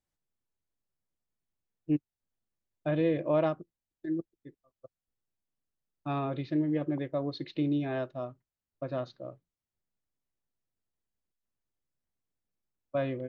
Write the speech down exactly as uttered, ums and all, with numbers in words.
हम्म, अरे और आप recent में भी देखा होगा। हाँ, रिसेंट में भी आपने देखा वो सिक्सटीन ही आया था, पचास का। भाई भाई,